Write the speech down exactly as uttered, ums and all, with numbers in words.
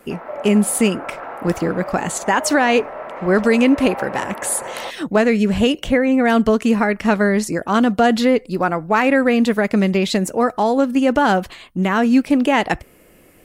in sync with your request. That's right. We're bringing paperbacks. Whether you hate carrying around bulky hardcovers, you're on a budget, you want a wider range of recommendations, or all of the above, now you can get a